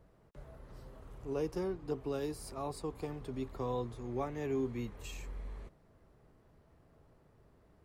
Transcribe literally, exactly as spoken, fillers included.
Later the place also came to be called Wanneroo Beach.